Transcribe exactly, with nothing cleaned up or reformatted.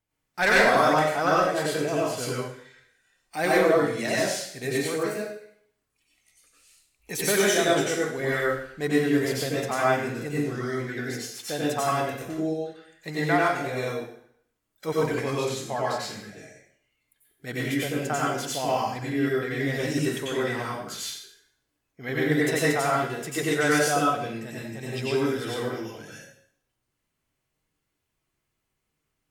I don't know. I like, I like X F L, so I would argue yes, it is worth it. Especially, Especially on a trip where maybe you're going to spend time in the, in the room, you're going to spend time at the pool, and you're not going to go open to close parks every day. Maybe you're spending time at the spa. Maybe you're, maybe you're going to eat at Victoria and Albert's. Maybe you're going to take time to, to get dressed up and, and, and enjoy the resort a little bit.